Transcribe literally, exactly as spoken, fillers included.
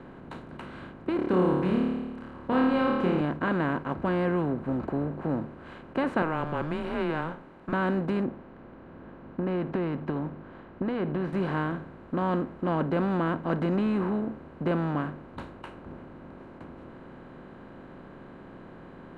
Peter Obi, onye okenye a na-akwanyere ùgwù nke ukwuu, kesara amamihe ya na ndị na-eto eto, na-eduzi ha n'ọdịnihu dị mma.